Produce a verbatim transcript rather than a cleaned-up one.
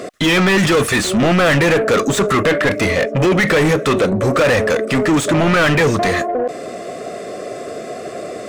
ये मेल जॉफिस मुंह में अंडे रखकर उसे प्रोटेक्ट करती है, वो भी कई हफ्तों तक भूखा रहकर, क्योंकि उसके मुंह में अंडे होते हैं।